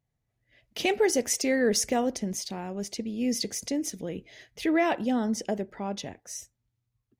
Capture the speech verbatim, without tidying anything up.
Kemper's exterior skeleton style was to be used extensively throughout Young's other projects.